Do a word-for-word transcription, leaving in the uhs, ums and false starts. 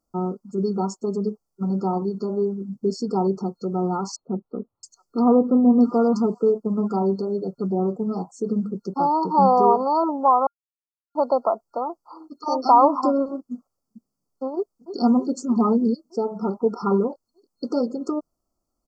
যদি রাস্তা যদি মানে গাড়ি টাড়ি বেশি গাড়ি থাকতো বা রাশ থাকতো তাহলে তো মনে করো হয়তো কোনো গাড়ি টাড়ির একটা বড় কোনো অ্যাক্সিডেন্ট হতে পারতো, কিন্তু অনেক বড় হতে পারতো। তাও এমন কিছু হয়নি, যার ভাগ্য ভালো এটাই। কিন্তু